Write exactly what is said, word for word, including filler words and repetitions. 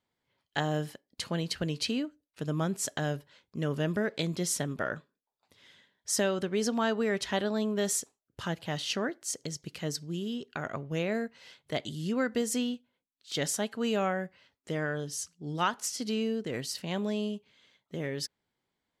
of twenty twenty-two for the months of November and December. So the reason why we are titling this podcast Shorts is because we are aware that you are busy just like we are. There's lots to do. There's family. There's